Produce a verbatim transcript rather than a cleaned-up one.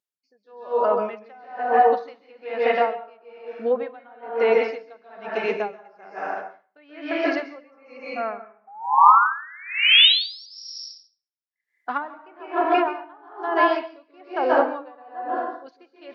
जो अ, मिर्चा है उसको सिरके में ऐसे डाल के वो भी बना लेते हैं कि सिरका खाने के लिए दाल के साथ। तो ये सब चीजें थोड़ी सी हाँ हाँ लेकिन हम लोग के यहाँ ना उतना नहीं, क्योंकि शलगम वगैरह है ना उसकी खेती